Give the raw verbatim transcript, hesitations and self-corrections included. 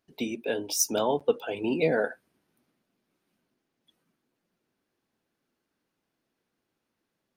the deep and smell the piney air.